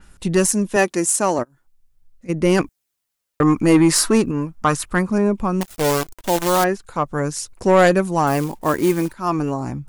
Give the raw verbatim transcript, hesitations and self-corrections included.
To disinfect a cellar, a damp may be sweetened by sprinkling upon the floor pulverized copperas, chloride of lime, or even common lime.